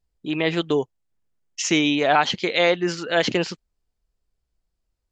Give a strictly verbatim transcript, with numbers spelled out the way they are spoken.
e me ajudou. Se acho que é, eles, acho que eles